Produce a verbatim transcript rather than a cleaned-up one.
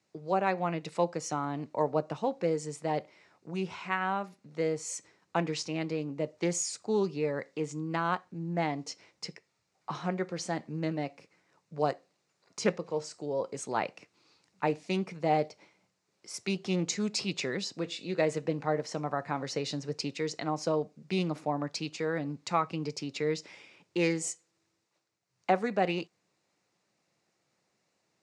what I wanted to focus on, or what the hope is, is that we have this understanding that this school year is not meant to one hundred percent mimic what typical school is like. I think that speaking to teachers, which you guys have been part of some of our conversations with teachers, and also being a former teacher and talking to teachers, is everybody